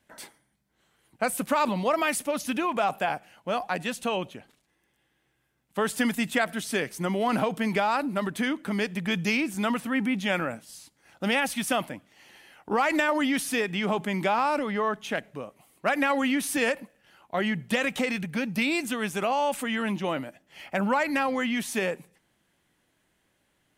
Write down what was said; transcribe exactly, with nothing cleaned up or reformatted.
That's the problem. What am I supposed to do about that? Well, I just told you. First Timothy chapter six. Number one, hope in God. Number two, commit to good deeds. Number three, be generous. Let me ask you something. Right now where you sit, do you hope in God or your checkbook? Right now where you sit, are you dedicated to good deeds or is it all for your enjoyment? And right now where you sit,